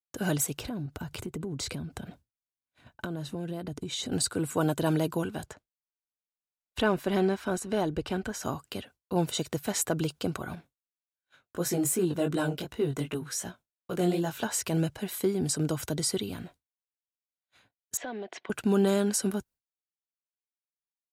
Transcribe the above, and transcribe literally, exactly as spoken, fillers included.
och höll sig krampaktigt i bordskanten. Annars var hon rädd att yrseln skulle få henne att ramla i golvet. Framför henne fanns välbekanta saker och hon försökte fästa blicken på dem. På sin silverblanka puderdosa och den lilla flaskan med parfym som doftade syren. Sammetsportmonän som var